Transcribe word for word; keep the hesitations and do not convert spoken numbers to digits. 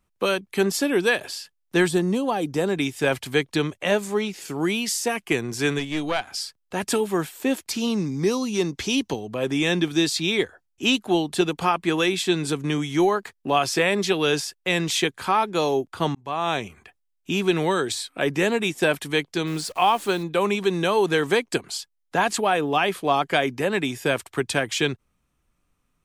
But consider this. There's a new identity theft victim every three seconds in the U S That's over fifteen million people by the end of this year, equal to the populations of New York, Los Angeles, and Chicago combined. Even worse, identity theft victims often don't even know they're victims. That's why LifeLock Identity Theft Protection